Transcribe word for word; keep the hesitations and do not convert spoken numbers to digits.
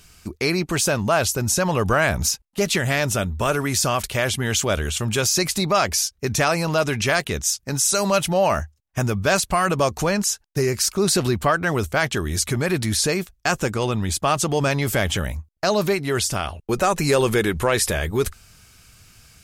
eighty percent less than similar brands. Get your hands on buttery soft cashmere sweaters from just sixty bucks, Italian leather jackets, and so much more. And the best part about Quince, they exclusively partner with factories committed to safe, ethical, and responsible manufacturing. Elevate your style without the elevated price tag with